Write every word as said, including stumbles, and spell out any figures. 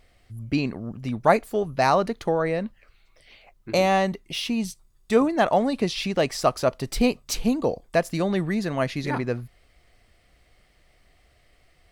being the rightful valedictorian, mm-hmm. and she's doing that only because she like sucks up to t- Tingle. That's the only reason why she's yeah. gonna be the